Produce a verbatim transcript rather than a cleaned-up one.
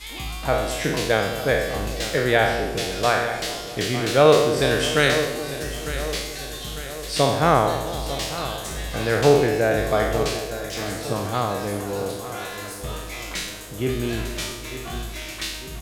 have this trickle-down effect on every aspect of your life. If you develop this inner strength, somehow, and their hope is that if I go somehow, they will give me